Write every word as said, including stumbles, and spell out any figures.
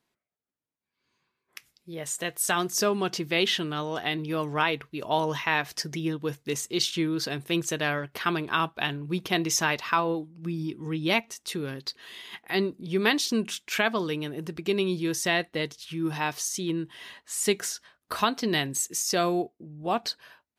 Yes, that sounds so motivational, and you're right. We all have to deal with these issues and things that are coming up, and we can decide how we react to it. And you mentioned traveling, and at the beginning you said that you have seen six continents. So what